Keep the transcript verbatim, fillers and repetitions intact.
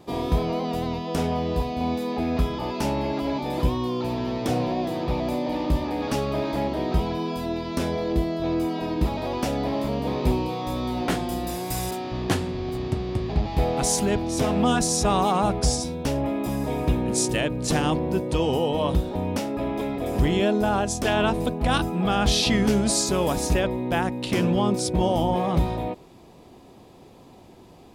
I slipped on my socks and stepped out the door. Realized that I forgot my shoes, so I stepped back in once more.